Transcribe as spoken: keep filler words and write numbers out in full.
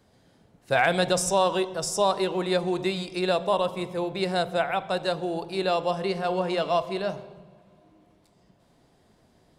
فعمد الصائغ اليهودي إلى طرف ثوبها فعقده إلى ظهرها وهي غافلة،